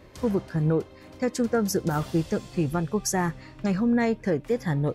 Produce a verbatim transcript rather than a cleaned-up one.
Khu vực Hà Nội, theo Trung tâm Dự báo Khí tượng Thủy văn Quốc gia, ngày hôm nay thời tiết Hà Nội